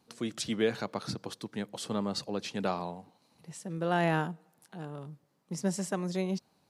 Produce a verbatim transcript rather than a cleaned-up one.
tvůj příběh a pak se postupně osuneme společně dál. Kde jsem byla já? My jsme se samozřejmě